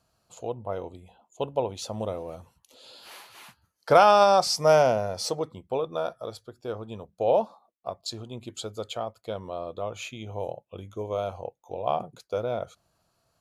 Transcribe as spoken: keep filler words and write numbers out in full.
Fotbajový, fotbaloví samurajové. Krásné sobotní poledne, respektive hodinu po a tři hodinky před začátkem dalšího ligového kola, které